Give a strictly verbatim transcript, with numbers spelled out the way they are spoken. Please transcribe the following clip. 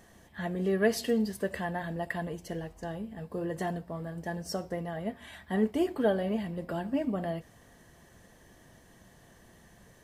हामीले रेस्टुरेन्ट जस्तो खाना हामीलाई खान इच्छा लाग्छ है हामी कोही बेला जानु पाउँदैन जानु सक्दैन है हामीले त्यही कुरालाई नै हामीले घरमै बनाएर